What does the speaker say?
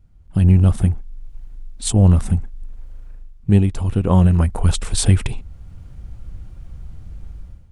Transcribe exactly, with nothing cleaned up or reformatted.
I knew nothing, saw nothing, merely tottered on in my quest for safety.